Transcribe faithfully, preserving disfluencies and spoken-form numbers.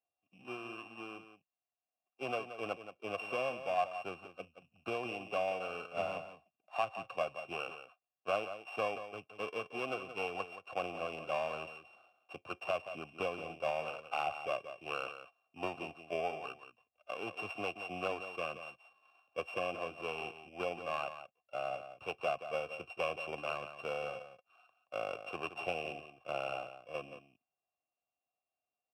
you're, you're in a in a in a sandbox of a billion dollar uh, hockey club here, right? So like, at the end of the day, what's twenty million dollars to protect your billion dollar asset here moving forward? It just makes no sense that San Jose will not uh, pick up a substantial amount uh, uh, to retain uh, and